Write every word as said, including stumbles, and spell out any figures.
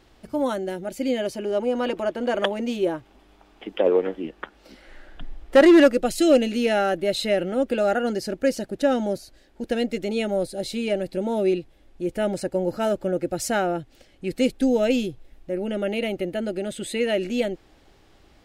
¿Cómo anda? Marcelina lo saluda, muy amable por atendernos, buen día. ¿Qué tal? Buenos días. Terrible lo que pasó en el día de ayer, ¿no? Que lo agarraron de sorpresa, escuchábamos, justamente teníamos allí a nuestro móvil y estábamos acongojados con lo que pasaba. Y usted estuvo ahí, de alguna manera, intentando que no suceda el día.